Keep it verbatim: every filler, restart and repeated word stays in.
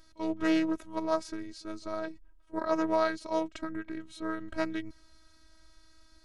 Obey with velocity, says I, for otherwise alternatives are impending.